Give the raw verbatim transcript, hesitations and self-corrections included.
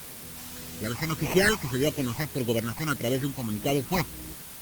La versión oficial, que se dio a conocer por Gobernación a través de un comunicado, fue: